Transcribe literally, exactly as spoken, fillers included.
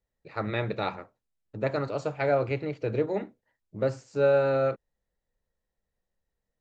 الحمام بتاعها. ده كانت اصعب حاجه واجهتني في تدريبهم. بس